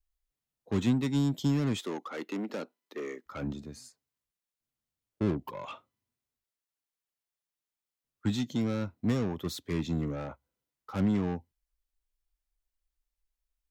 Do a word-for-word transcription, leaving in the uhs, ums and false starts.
個人的に気になる人を書いてみたって感じです。そうか。藤木が目を落とすページには、紙を